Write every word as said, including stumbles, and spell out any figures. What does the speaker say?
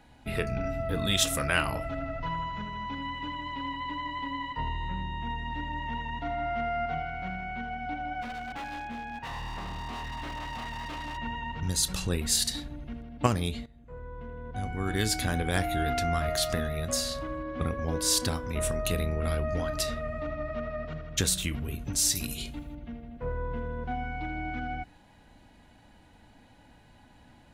hidden, at least for now. Misplaced. Funny. That word is kind of accurate to my experience, but it won't stop me from getting what I want. Just you wait and see.